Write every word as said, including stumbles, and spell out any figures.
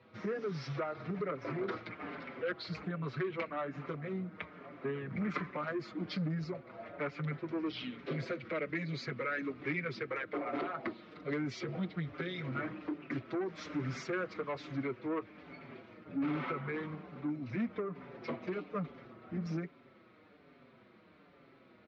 Pelas cidades do Brasil, ecossistemas regionais e também eh, municipais utilizam essa metodologia. Então, está de parabéns ao Sebrae Londrina, ao Sebrae Paraná, agradecer muito o empenho, né, de todos, do Risset, que é nosso diretor, e também do Vitor Chaqueta, e dizer que